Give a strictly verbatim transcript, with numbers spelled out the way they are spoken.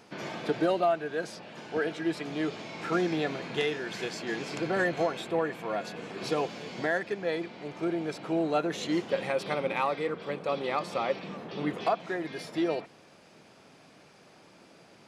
To build onto this, we're introducing new premium gaiters this year. This is a very important story for us. So American made, including this cool leather sheath that has kind of an alligator print on the outside. And we've upgraded the steel